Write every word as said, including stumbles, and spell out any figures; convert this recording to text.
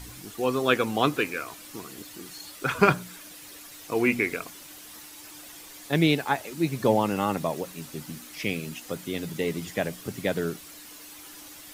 This wasn't like a month ago. This was a week ago. I mean, I, we could go on and on about what needs to be changed, but at the end of the day, they just got to put together